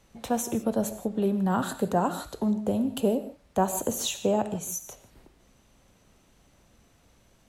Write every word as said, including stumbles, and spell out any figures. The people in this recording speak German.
etwas über das Problem nachgedacht und denke, dass es schwer ist.